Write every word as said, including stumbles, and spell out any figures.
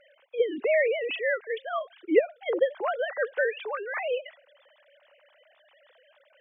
is very unsure of herself. Yep, and this wasn't her first one, right?